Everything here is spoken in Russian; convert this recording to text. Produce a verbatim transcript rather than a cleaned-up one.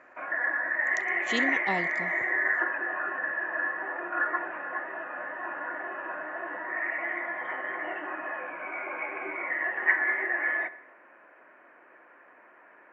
фильм алька.